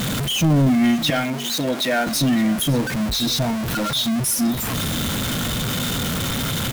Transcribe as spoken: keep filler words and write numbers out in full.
术于将作家置于作品之上的心思。